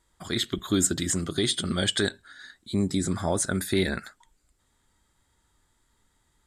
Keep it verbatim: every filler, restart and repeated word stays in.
Auch ich begrüße diesen Bericht und möchte ihn diesem Haus empfehlen.